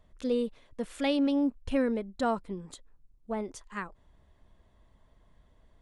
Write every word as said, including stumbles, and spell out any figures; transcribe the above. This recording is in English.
The flaming pyramid darkened, went out.